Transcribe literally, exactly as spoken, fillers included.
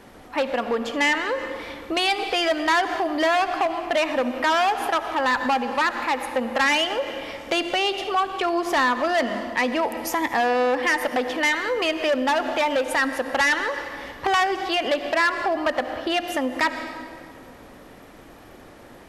hay phần bốn năm miền tây đầm nơi phùng lơ không pre rồng cơ sọc thà lạc body vát khai từng trái tì pi mô chu xà vườnอายุห้าสิบแปดnăm miền tây đầm nơi tiền lấy sam sập rắm phơi chiết lấy pram phùng mặt tập hiệp sừng cắt